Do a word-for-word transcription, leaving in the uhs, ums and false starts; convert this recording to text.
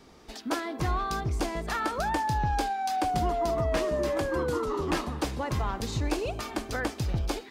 My dog says, "Ah, woo!" Why, Bob the tree? Birthday.